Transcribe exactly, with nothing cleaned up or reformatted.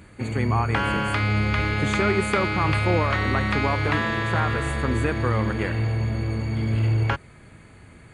stream audiences. To show you SOCOM four, I'd like to welcome Travis from Zipper over here.